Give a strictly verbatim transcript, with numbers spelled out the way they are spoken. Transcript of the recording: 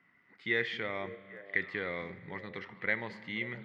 Tiež, keď možno trošku premostím